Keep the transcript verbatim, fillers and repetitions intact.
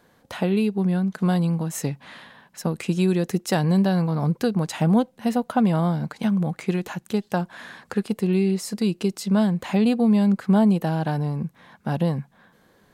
달리 보면 그만인 것을. 그래서 귀 기울여 듣지 않는다는 건 언뜻 뭐 잘못 해석하면 그냥 뭐 귀를 닫겠다 그렇게 들릴 수도 있겠지만 달리 보면 그만이다라는 말은